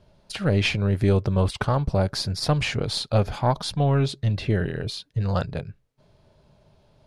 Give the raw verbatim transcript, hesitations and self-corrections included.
Restoration revealed the most complex and sumptuous of Hawksmoor's interiors in London.